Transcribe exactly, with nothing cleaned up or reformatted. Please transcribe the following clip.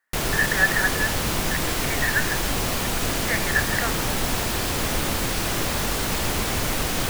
gesperrt hatte, blieb sie den Schlüssel, der ihr das Schloss